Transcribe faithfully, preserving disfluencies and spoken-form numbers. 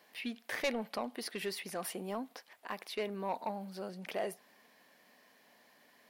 depuis très longtemps puisque je suis enseignante, actuellement dans une classe